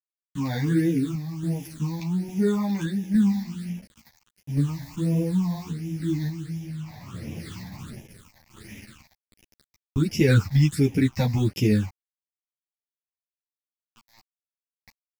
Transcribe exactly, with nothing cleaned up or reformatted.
Событиях битвы при Табуке.